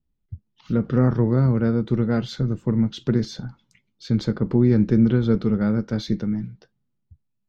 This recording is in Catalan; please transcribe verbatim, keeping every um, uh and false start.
La pròrroga haurà d'atorgar-se de forma expressa, sense que pugui entendre's atorgada tàcitament.